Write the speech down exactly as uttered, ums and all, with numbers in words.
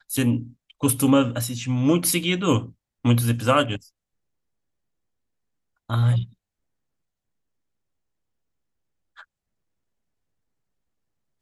Você costuma assistir muito seguido? Muitos episódios? Ai,